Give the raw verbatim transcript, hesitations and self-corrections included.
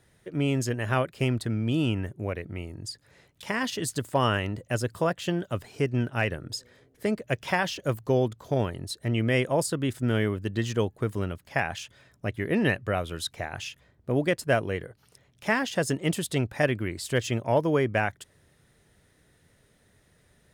it means and how it came to mean what it means. Cash is defined as a collection of hidden items. Think a cache of gold coins, and you may also be familiar with the digital equivalent of cache, like your internet browser's cache, but we'll get to that later. Cash has an interesting pedigree stretching all the way back to